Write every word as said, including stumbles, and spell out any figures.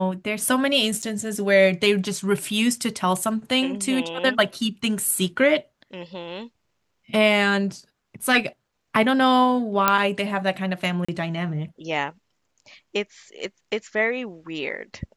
Oh, there's so many instances where they just refuse to tell something to each other, Mm-hmm. like keep things secret. Mm-hmm. And it's like, I don't know why they have that kind of family dynamic. Yeah. It's it's it's very weird.